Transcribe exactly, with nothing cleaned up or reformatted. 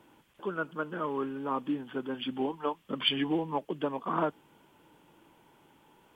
كنا نتمناو اللاعبين زاد نجيبوهم لهم باش نجيبوهم من قدام القاعات.